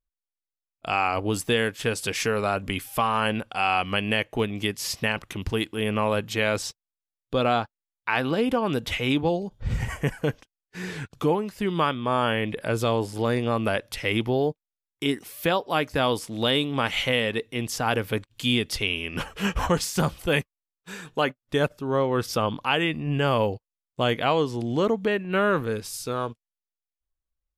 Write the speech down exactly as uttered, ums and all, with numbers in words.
Uh, was there just to assure that I'd be fine. Uh, my neck wouldn't get snapped completely and all that jazz. But uh, I laid on the table, going through my mind as I was laying on that table, it felt like that I was laying my head inside of a guillotine or something, like death row or something. I didn't know. Like, I was a little bit nervous. Um,